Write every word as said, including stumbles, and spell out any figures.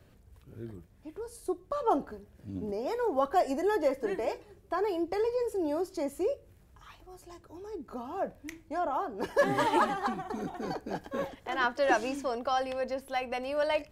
It was super uncle. నేను ఒక ఇదిలో చేస్తుంటే తన ఇంటెలిజెన్స్ యూజ్ చేసి I was like, oh my God, you're on. And after Ravi's phone call, you were just like, then you were like,